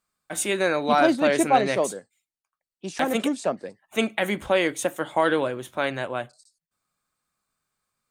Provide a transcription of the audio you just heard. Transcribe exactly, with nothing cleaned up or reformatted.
I see it in a lot of players in the Knicks. He plays with a chip on his shoulder. He's trying think, to prove something. I think every player except for Hardaway was playing that way.